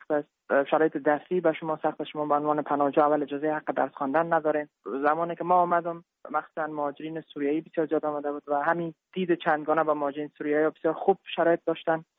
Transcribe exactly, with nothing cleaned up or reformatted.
و شرایط دستی به شما سخت. شما به عنوان پناهجو اول اجازه حق درس خواندن ندارین. زمانی که ما آمدم مخصوصا مهاجرین سوریایی بسیار زیاد آمده بود و همین دید چندگانه با مهاجرین سوریایی بسیار خوب شرایط داشتن